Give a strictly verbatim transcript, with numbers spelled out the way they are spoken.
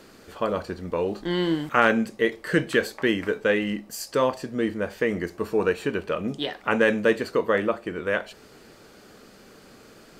highlighted in bold, mm. and it could just be that they started moving their fingers before they should have done, yeah. and then they just got very lucky that they actually